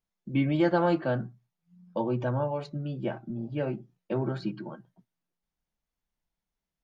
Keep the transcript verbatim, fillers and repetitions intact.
Bi mila eta hamaikan hogeita hamabost mila milioi euro zituen.